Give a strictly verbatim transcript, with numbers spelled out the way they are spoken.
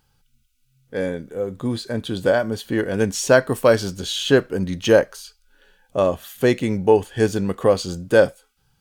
And uh, Goose enters the atmosphere and then sacrifices the ship and ejects, uh, faking both his and Macross's death.